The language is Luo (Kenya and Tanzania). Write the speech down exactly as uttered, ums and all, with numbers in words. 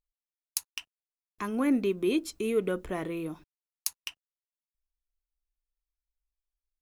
Ang'wen dibich iyudo prariyo.